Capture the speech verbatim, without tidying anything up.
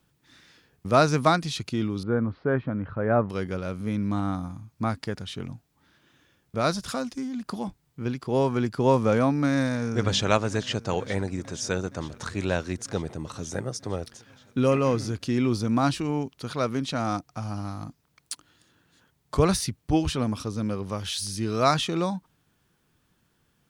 ואז הבנתי שכאילו זה נושא שאני חייב רגע להבין מה, מה הקטע שלו. ואז התחלתי לקרוא, ולקרוא ולקרוא, והיום... ובשלב הזה כשאתה רואה נגיד את הסרט, אתה מתחיל להריץ גם את המחזמר, זאת אומרת? לא, לא, זה כאילו, זה משהו, צריך להבין שה... כל הסיפור של המחזמר והשזירה שלו,